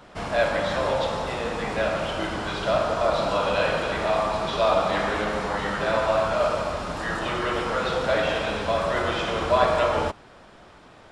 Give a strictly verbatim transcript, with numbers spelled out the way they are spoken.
Average results in the announcements group at this time. Class eleven A to the opposite side of the arena from where you're now lined up for your blue ribbon presentation. It's my privilege to invite number